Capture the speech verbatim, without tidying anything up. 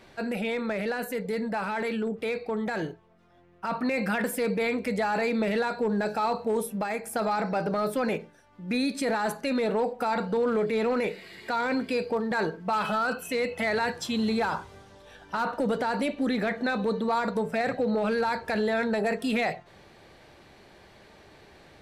है महिला से दिन दहाड़े लूटे कुंडल। अपने घर से बैंक जा रही महिला को नकाबपोश बाइक सवार बदमाशों ने बीच रास्ते में रोककर दो लुटेरों ने कान के कुंडल व हाथ से थैला छीन लिया। आपको बता दें पूरी घटना बुधवार दोपहर को मोहल्ला कल्याण नगर की है।